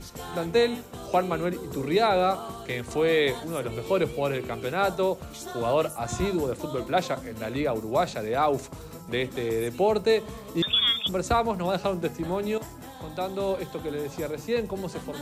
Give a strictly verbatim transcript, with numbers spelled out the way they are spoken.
plantel. Juan Manuel Iturriaga, que fue uno de los mejores jugadores del campeonato, jugador asiduo de fútbol playa en la Liga Uruguaya de A U F de este deporte. Y conversamos, nos va a dejar un testimonio contando esto que le decía recién, cómo se formó